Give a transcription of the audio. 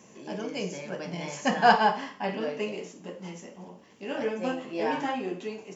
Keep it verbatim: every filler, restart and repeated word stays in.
I don't think it's bird nest I don't think it's bird nest at all you know remember every time you drink